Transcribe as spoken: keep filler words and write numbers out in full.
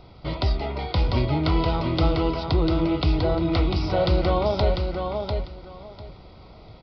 میرم برات گل میگیرم میسر راهت